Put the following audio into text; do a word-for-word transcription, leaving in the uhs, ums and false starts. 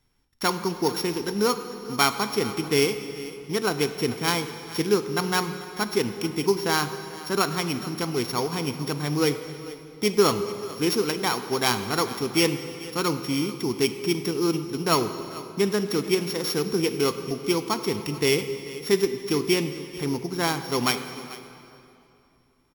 Trong công cuộc xây dựng đất nước và phát triển kinh tế, nhất là việc triển khai chiến lược năm năm phát triển kinh tế quốc gia giai đoạn hai nghìn không trăm mười sáu đến hai nghìn không trăm hai mươi, tin tưởng dưới sự lãnh đạo của Đảng Lao động Triều Tiên do đồng chí Chủ tịch Kim Jong Un đứng đầu, nhân dân Triều Tiên sẽ sớm thực hiện được mục tiêu phát triển kinh tế, xây dựng Triều Tiên thành một quốc gia giàu mạnh.